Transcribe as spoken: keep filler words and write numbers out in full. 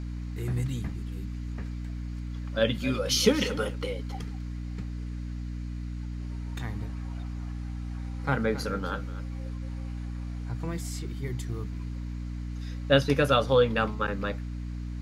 Very good. Are you sure about that? Kinda. Kinda makes it or not. How come I sit here too? That's because I was holding down my mic.